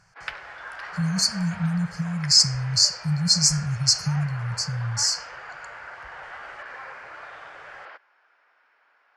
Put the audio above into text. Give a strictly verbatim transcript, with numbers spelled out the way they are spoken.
He also wrote many parody songs and uses them in his comedy routines.